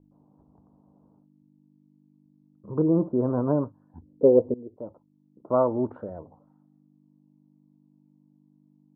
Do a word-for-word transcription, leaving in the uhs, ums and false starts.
Блинки эн эн эн сто восемьдесят два лучшие.